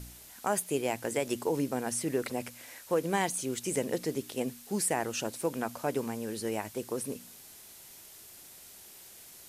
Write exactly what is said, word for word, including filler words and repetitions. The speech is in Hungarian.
Azt írják az egyik oviban a szülőknek, hogy március tizenötödikén Huszárosat fognak hagyományőrző játékozni.